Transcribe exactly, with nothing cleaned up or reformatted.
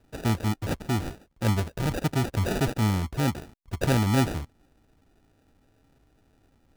safety is proof, and with obstacles consistently in print, the animation